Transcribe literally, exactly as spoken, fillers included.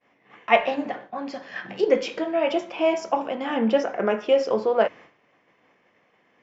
I end up on I eat the chicken right just tears off and then I'm just my tears also like